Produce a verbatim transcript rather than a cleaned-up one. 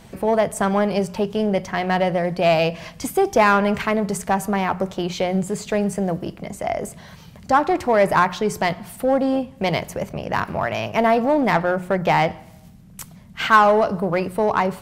That someone is taking the time out of their day to sit down and kind of discuss my applications, the strengths and the weaknesses. Doctor Torres actually spent forty minutes with me that morning, and I will never forget how grateful I